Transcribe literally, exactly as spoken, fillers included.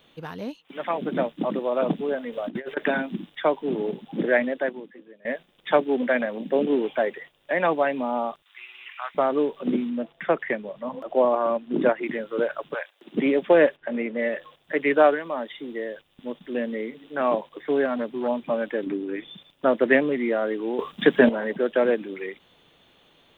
ပြပါလေ၂၀၁၆အောက်တိုဘာလ၉ရက်နေ့မှာရဲစခန်း၆ခုကိုဒီဇိုင်းနဲ့တိုက်ဖို့စီစဉ်တယ်၆ခုမတိုက်နိုင်ဘူး၃ခုကိုတိုက်တယ်အဲနောက်ပိုင်းမှာအာဆာလို့အမည်မထွက်ခင်ပေါ့နော်အကွာမူဂျာဟီဒင်ဆိုတဲ့အဖွဲ့ဒီအဖွဲ့အနေနဲ့အဲဒေသတွင်းမှာရှိတဲ့မွတ်စလင်တွေနောက်အစိုးရနဲ့ပူးပေါင်းဆောင်ရွက်တဲ့လူတွေနောက်သတင်းမီဒီယာတွေကိုစစ်စင်မှန်တွေပြောကြားတဲ့လူတွေ